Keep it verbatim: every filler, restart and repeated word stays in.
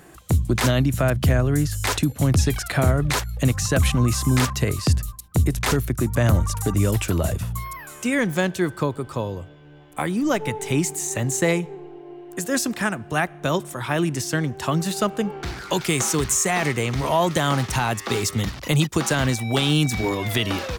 With ninety-five calories, two point six carbs, and exceptionally smooth taste, it's perfectly balanced for the ultra life. Dear inventor of Coca-Cola, are you like a taste sensei? Is there some kind of black belt for highly discerning tongues or something? Okay, so it's Saturday and we're all down in Todd's basement, and he puts on his Wayne's World video.